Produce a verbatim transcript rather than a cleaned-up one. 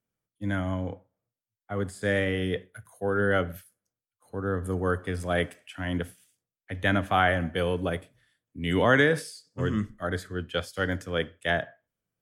You know, I would say a quarter of quarter of the work is like trying to f- identify and build like new artists or Mhm. artists who are just starting to like get